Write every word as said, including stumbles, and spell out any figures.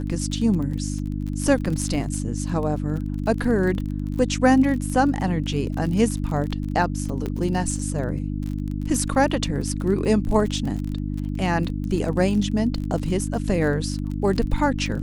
darkest humors. Circumstances, however, occurred which rendered some energy on his part absolutely necessary. His creditors grew importunate, and the arrangement of his affairs or departure